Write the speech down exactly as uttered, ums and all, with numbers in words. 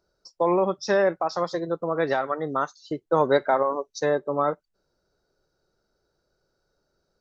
করলো হচ্ছে এর পাশাপাশি কিন্তু তোমাকে জার্মানি মাস্ট শিখতে হবে, কারণ হচ্ছে তোমার